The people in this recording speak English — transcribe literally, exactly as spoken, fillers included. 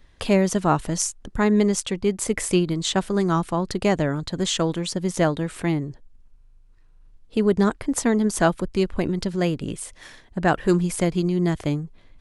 cares of office, the Prime Minister did succeed in shuffling off altogether onto the shoulders of his elder friend. He would not concern himself with the appointment of ladies, about whom he said he knew nothing,